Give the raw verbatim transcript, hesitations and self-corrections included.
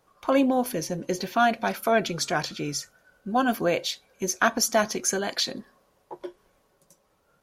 Polymorphism is defined by foraging strategies, one of which is apostatic selection.